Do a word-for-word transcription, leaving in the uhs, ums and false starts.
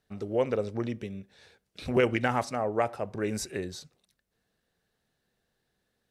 And the one that has really been where we now have to now rack our brains is